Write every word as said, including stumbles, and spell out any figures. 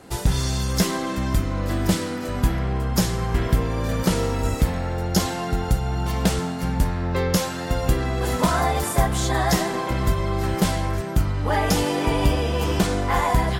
One exception, waiting at